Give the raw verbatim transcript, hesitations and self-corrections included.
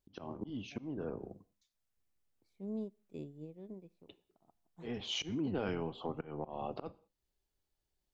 じゃあ、いい趣味だよ。趣味って言えるんでしょうか？え、趣味だよ、それは。だっ